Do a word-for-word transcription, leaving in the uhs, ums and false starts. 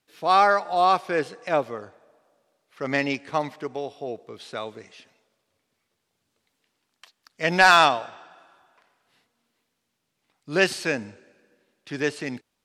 far off as ever from any comfortable hope of salvation. And now, listen to this